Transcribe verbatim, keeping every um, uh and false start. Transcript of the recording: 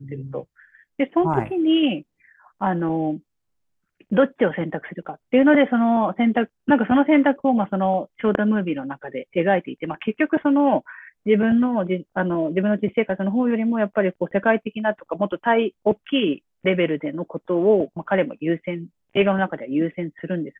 ってると。で、その時に、はい、あの、どっちを選択するかっていうので、その選択、なんかその選択を、まあ、そのショートムービーの中で描いていて、まあ、結局その、自分のじ、あの、自分の実生活の方よりも、やっぱりこう、世界的なとか、もっと大、大きいレベルでのことを、まあ、彼も優先、映画の中では優先するんです